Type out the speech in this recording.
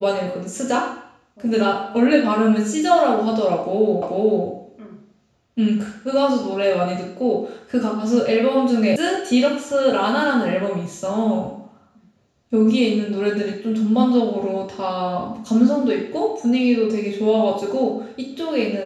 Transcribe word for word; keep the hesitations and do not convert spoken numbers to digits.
많이 했거든. 스자. 근데 나 원래 발음은 시저라고 하더라고. 음, 그 가수 노래 많이 듣고 그 가수 앨범 중에 디럭스 라나라는 앨범이 있어. 여기에 있는 노래들이 좀 전반적으로 다 감성도 있고 분위기도 되게 좋아가지고 이쪽에 있는